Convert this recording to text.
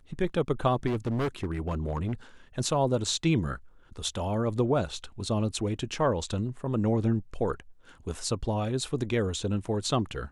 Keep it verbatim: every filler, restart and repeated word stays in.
He picked up a copy of the Mercury one morning and saw that a steamer, the Star of the West, was on its way to Charleston from a northern port, with supplies for the garrison in Fort Sumter.